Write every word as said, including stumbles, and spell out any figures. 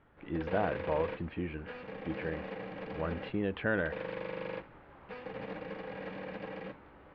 is that? Ball of Confusion, featuring one Tina Turner.